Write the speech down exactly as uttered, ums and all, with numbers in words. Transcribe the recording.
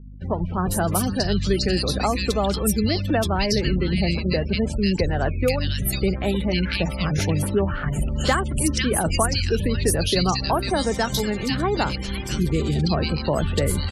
Vom Vater weiterentwickelt und aufgebaut und mittlerweile in den Händen der dritten Generation, den Enkeln Stefan und Johannes. Das ist die Erfolgsgeschichte der Firma Otter Bedachungen in Heilbach, die wir Ihnen heute vorstellen.